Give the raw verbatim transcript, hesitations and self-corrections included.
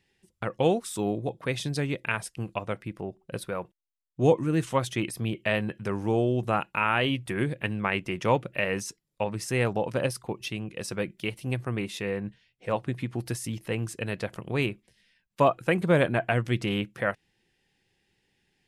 are also what questions are you asking other people as well. What really frustrates me in the role that I do in my day job is obviously a lot of it is coaching. It's about getting information, helping people to see things in a different way. But think about it in an everyday person.